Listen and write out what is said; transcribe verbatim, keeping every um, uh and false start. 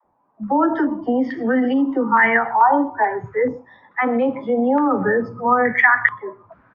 Both of these will lead to higher oil prices and make renewables more attractive.